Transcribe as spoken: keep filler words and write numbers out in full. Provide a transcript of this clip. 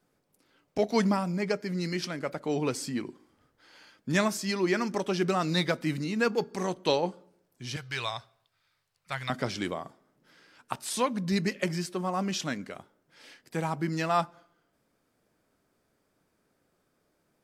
Pokud má negativní myšlenka takovouhle sílu, měla sílu jenom proto, že byla negativní, nebo proto, že byla tak nakažlivá? A co kdyby existovala myšlenka, která by měla